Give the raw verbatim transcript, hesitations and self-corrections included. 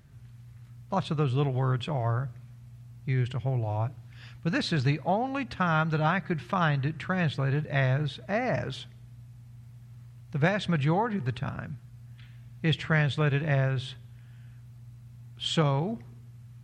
Lots of those little words are used a whole lot. But this is the only time that I could find it translated as as. The vast majority of the time is translated as so,